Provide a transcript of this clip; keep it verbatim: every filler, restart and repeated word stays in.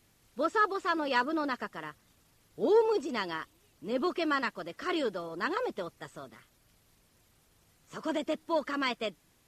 ボサボサの藪の中からオウムジナが寝ぼけ眼で狩人を眺めておったそうだ。そこで鉄砲を構えて